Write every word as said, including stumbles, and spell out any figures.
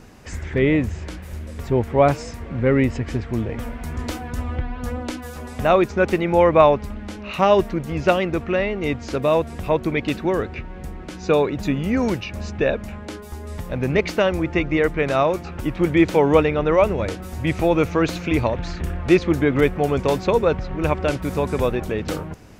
Phase. So for us, very successful day. Now it's not anymore about how to design the plane, it's about how to make it work. So it's a huge step, and the next time we take the airplane out, it will be for rolling on the runway, before the first flea hops. This will be a great moment also, but we'll have time to talk about it later.